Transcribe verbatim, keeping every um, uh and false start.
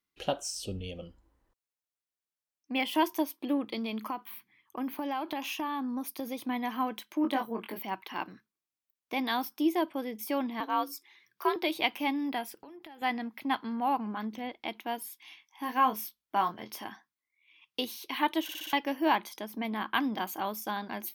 Platz zu nehmen. Mir schoss das Blut in den Kopf, und vor lauter Scham musste sich meine Haut puderrot gefärbt haben. Denn aus dieser Position heraus konnte ich erkennen, dass unter seinem knappen Morgenmantel etwas herausbaumelte. Ich hatte schon mal gehört, dass Männer anders aussahen als